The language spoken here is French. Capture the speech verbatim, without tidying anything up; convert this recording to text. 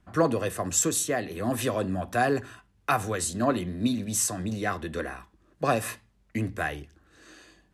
Un plan de réforme sociale et environnementale avoisinant les mille huit cents milliards de dollars. Bref, une paille.